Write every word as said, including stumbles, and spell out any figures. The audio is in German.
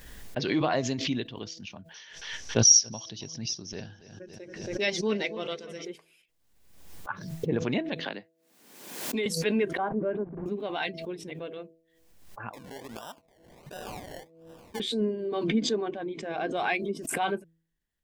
Also überall sind viele Touristen schon. Das mochte ich jetzt nicht so sehr. Ja, ja ich wohne in Ecuador tatsächlich. Ach, telefonieren wir gerade? Nee, ich bin jetzt gerade in Deutschland zu Besuch, aber eigentlich wohne ich in Ecuador. Ah, und wo immer? Zwischen Mompiche und Montanita. Also eigentlich jetzt gerade